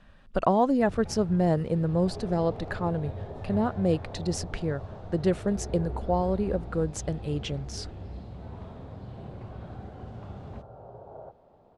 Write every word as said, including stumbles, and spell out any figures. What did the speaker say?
But all the efforts of men in the most developed economy cannot make to disappear the difference in the quality of goods and agents.